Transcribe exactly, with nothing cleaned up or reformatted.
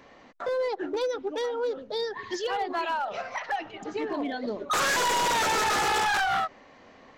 Te sigo mirando.